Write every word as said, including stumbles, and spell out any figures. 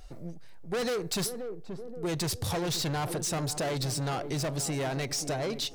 Whether just we're just polished enough at some stage is not is obviously our next stage.